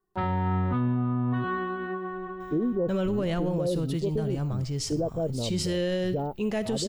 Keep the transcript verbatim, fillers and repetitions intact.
那么如果你要问我说最近到底要忙些什么，其实应该就是